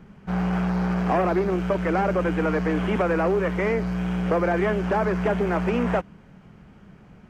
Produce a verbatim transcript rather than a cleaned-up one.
Ahora viene un toque largo desde la defensiva de la U D G sobre Adrián Chávez, que hace una finta.